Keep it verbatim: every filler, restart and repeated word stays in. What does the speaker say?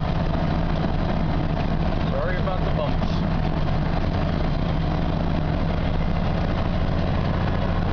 Sorry about the bumps.